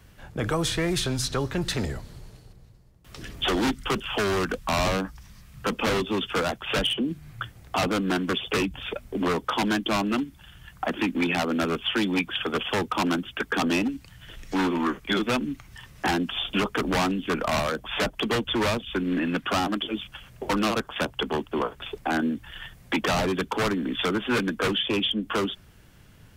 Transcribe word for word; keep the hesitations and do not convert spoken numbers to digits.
Negotiations still continue. So we put forward our proposals for accession. Other member states will comment on them. I think we have another three weeks for the full comments to come in. We will review them and look at ones that are acceptable to us in, in the parameters or not acceptable to us and be guided accordingly. So this is a negotiation process.